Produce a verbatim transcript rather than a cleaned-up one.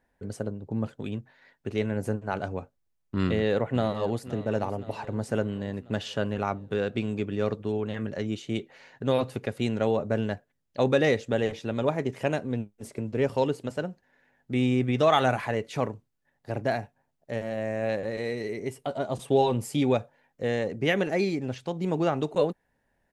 مثلا نكون مخنوقين، بتلاقينا نزلنا على القهوة. امم. إيه، رحنا وسط البلد على البحر مثلا، نتمشى، نلعب بينج، بلياردو، نعمل أي شيء، نقعد في كافيه نروق بالنا. أو بلاش بلاش لما الواحد يتخنق من اسكندرية خالص مثلا، بي بيدور على رحلات شرم، غردقة، آه، إس- أسوان، سيوة. آه، بيعمل أي النشاطات دي موجودة عندكم؟ أو